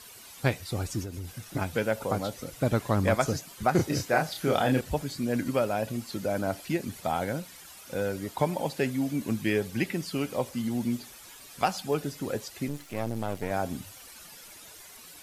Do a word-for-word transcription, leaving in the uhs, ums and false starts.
Hey, so heißt die Sendung. Nein, Better Call Matze. Better Call Matze. Ja, was ist, was ist das für eine professionelle Überleitung zu deiner vierten Frage? Äh, wir kommen aus der Jugend und wir blicken zurück auf die Jugend. Was wolltest du als Kind gerne mal werden?